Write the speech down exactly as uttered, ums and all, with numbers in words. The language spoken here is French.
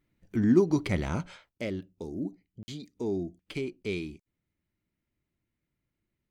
Logokala, L O G O K A.